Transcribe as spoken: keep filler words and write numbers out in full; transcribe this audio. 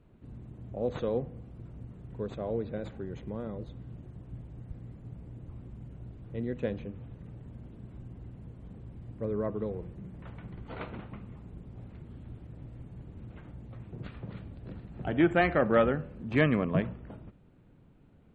Also, of course, I always ask for your smiles and your attention. Brother Robert Olam. I do thank our brother, genuinely,